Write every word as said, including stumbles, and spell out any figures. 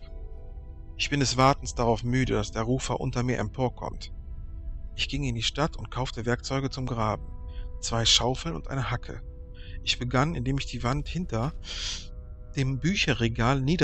Ich bin des Wartens darauf müde, dass der Rufer unter mir emporkommt. Ich ging in die Stadt und kaufte Werkzeuge zum Graben, zwei Schaufeln und eine Hacke. Ich begann, indem ich die Wand hinter dem Bücherregal nieder